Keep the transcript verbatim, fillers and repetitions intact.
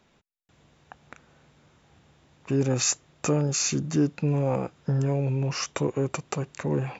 перестань сидеть на нем ну что это такое